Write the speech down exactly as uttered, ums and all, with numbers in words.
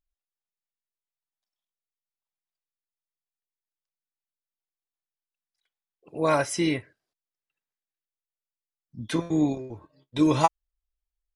Wow, sì, do, do